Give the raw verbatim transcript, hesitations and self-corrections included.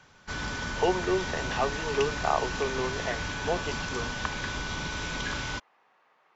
Home loans and housing loans are also known as mortgage loans.